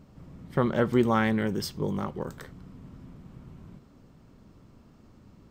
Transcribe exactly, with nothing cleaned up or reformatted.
from every line or this will not work.